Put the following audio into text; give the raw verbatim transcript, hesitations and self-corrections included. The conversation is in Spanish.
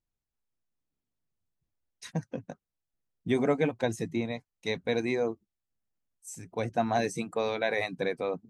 Yo creo que los calcetines que he perdido se- cuestan más de cinco dólares entre todos.